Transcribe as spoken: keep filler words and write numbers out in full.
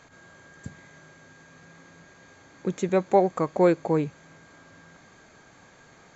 у тебя пол какой кой